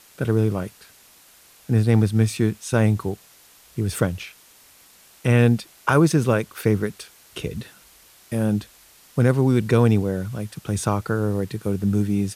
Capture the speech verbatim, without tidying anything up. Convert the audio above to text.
that I really liked. And his name was Monsieur Saenko. He was French. And I was his like favorite kid. And whenever we would go anywhere, like to play soccer or to go to the movies,